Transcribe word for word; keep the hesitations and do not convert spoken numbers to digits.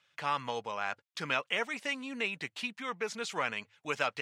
Com mobile app to mail everything you need to keep your business running with up to